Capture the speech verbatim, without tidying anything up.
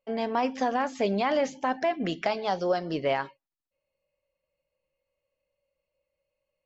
Horren emaitza da seinaleztapen bikaina duen bidea.